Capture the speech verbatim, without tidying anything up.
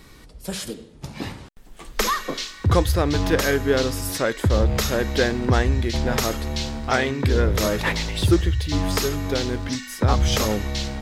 Verschwinden. Kommst da mit der L B R, das ist Zeitvertreib, denn mein Gegner hat eingereicht. So kreativ sind deine Beats Abschaum.